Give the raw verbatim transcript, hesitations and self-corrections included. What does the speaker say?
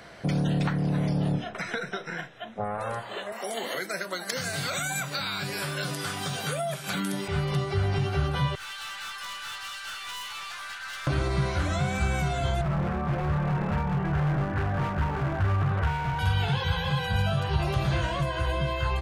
Oh, ahorita se me...